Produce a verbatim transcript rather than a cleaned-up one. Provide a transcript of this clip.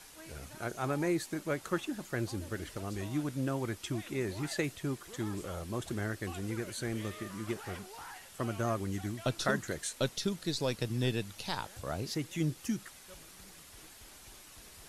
Yeah. I, I'm amazed that, like, of course, you have friends in British Columbia. You wouldn't know what a toque is. You say toque to uh, most Americans, and you get the same look that you get from, from a dog when you do a card toque, tricks. A toque is like a knitted cap, right? C'est une toque.